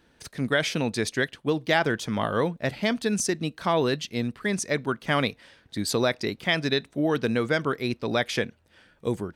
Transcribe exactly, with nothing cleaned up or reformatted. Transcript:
The congressional district will gather tomorrow at Hampden-Sydney College in Prince Edward County to select a candidate for the November eighth election. Over